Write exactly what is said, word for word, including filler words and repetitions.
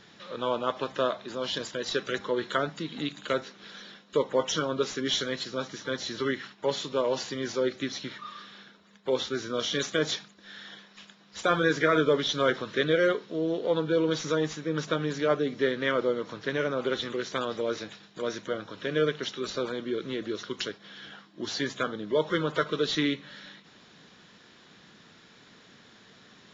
nova naplata iznošenja smeća preko ovih kanti i kad to počne, onda se više neće iznositi smeće iz drugih posuda, osim iz ovih tipskih posuda za iznošenje smeća. Stambene zgrade dobit će nove kontejnere u onom delu mesne zajednice gde ima stambene zgrade i gde nema dovoljno kontejnera, na određen broj stanova dolaze, dolazi po jedan kontejner, dakle što do sada nije bio, nije bio slučaj u svim stambenim blokovima, tako da će i